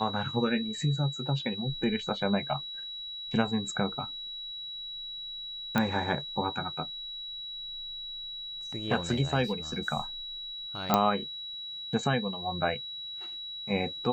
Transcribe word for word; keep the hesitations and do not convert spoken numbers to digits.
あ、なるほどね。偽札確かに持ってる人は知らないか。知らずに使うか。はいはいはい。わかったわかった。次じゃあ次最後にするか。はい。はーい。じゃあ最後の問題。えー、っと、